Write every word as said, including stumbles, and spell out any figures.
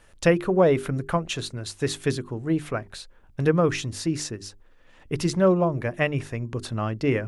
Take away from the consciousness this physical reflex, and emotion ceases. It is no longer anything but an idea